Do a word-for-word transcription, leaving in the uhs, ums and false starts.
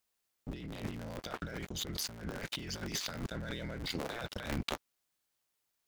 Degna di nota la ricostruzione della chiesa di Santa Maria Maggiore a Trento.